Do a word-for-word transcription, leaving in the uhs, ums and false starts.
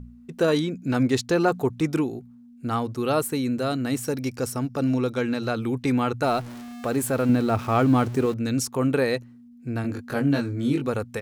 ತಂದೆತಾಯಿ ನಮ್ಗೆಷ್ಟೆಲ್ಲ ಕೊಟ್ಟಿದ್ರೂ ನಾವ್ ದುರಾಸೆಯಿಂದ ನೈಸರ್ಗಿಕ ಸಂಪನ್ಮೂಲಗಳ್ನೆಲ್ಲ ಲೂಟಿ ಮಾಡ್ತಾ ಪರಿಸರನೆಲ್ಲ ಹಾಳ್ ಮಾಡ್ತಿರೋದ್ ನೆನ್ಸ್ಕೊಂಡ್ರೆ ನಂಗ್ ಕಣ್ಣಲ್ಲ್ ನೀರ್ ಬರತ್ತೆ.